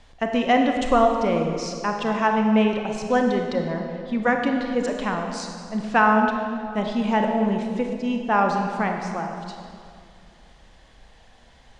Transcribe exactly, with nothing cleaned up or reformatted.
At the end of twelve days, after having made a splendid dinner, he reckoned his accounts and found that he had only fifty thousand francs left.